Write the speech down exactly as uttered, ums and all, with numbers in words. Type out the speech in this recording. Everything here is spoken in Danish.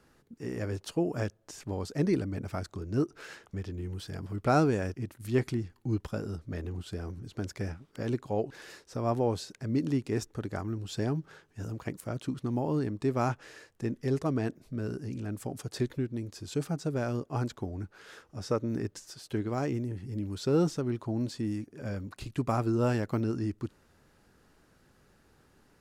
Jeg vil tro, at vores andel af mænd er faktisk gået ned med det nye museum. For vi plejede at være et virkelig udpræget mandemuseum. Hvis man skal være lidt grov, så var vores almindelige gæst på det gamle museum, vi havde omkring fyrre tusind om året, jamen det var den ældre mand med en eller anden form for tilknytning til søfartserhvervet og hans kone. Og sådan et stykke vej ind i, ind i museet, så ville konen sige, kig du bare videre, jeg går ned i butikken.